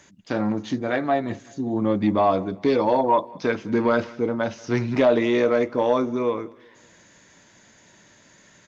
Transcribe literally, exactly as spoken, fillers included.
Cioè, non ucciderei mai nessuno di base, però, cioè, se devo essere messo in galera e coso,